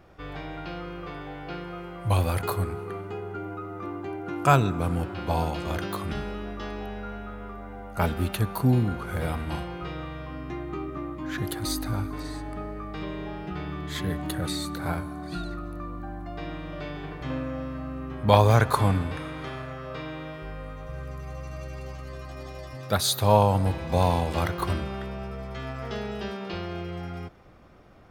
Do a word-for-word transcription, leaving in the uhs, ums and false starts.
باور کن، قلبمو باور کن، قلبی که کوهه اما شکسته است، شکسته است. باور کن، دستامو باور کن،